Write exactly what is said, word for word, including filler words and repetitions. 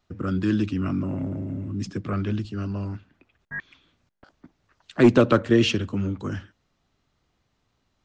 Prandelli che mi hanno mister Prandelli che mi hanno aiutato a crescere comunque.